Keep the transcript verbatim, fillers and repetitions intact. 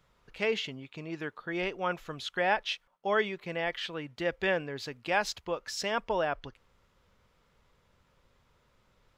application. You can either create one from scratch or you can actually dip in. There's a guest book sample application.